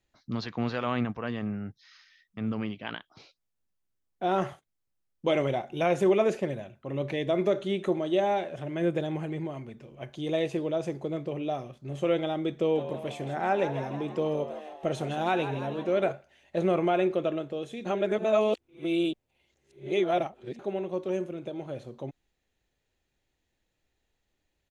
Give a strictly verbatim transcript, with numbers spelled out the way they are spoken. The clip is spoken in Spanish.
No sé cómo sea la vaina por allá en, en Dominicana. Ah, bueno, mira, la desigualdad es general, por lo que tanto aquí como allá realmente tenemos el mismo ámbito. Aquí la desigualdad se encuentra en todos lados, no solo en el ámbito profesional, en el ámbito personal, en el ámbito, ¿verdad? Es normal encontrarlo en todos sitios. Realmente, pero- y, y, ¿verdad? Es como nosotros enfrentemos eso.